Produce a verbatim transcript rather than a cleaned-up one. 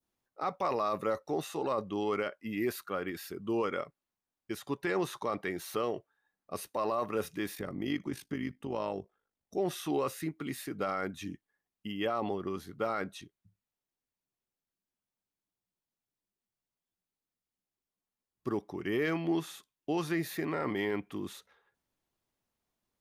A palavra consoladora e esclarecedora. Escutemos com atenção as palavras desse amigo espiritual, com sua simplicidade e amorosidade. Procuremos os ensinamentos